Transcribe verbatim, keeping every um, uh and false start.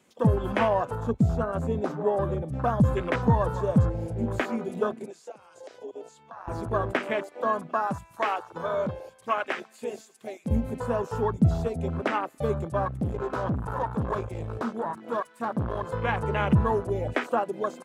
Stole him hard, took shines in his wallet and bounced in the projects. You can see the yuck in his eyes. You about to catch done by surprise, you heard? Trying to anticipate. You can tell shorty was shaking, but not faking. About to get it on, fucking waiting. He walked up, tapped him on his back, and out of nowhere started what's